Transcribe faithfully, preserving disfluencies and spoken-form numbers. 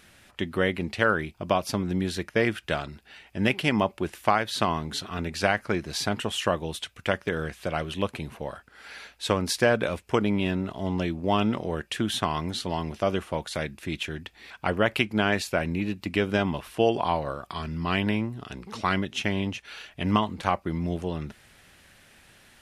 to Greg and Terry about some of the music they've done, and they came up with five songs on exactly the central struggles to protect the earth that I was looking for. So instead of putting in only one or two songs, along with other folks I'd featured, I recognized that I needed to give them a full hour on mining, on climate change, and mountaintop removal and